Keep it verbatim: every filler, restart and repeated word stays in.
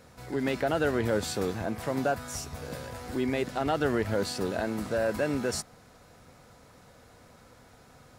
We make another rehearsal, and from that uh, we made another rehearsal, and uh, then the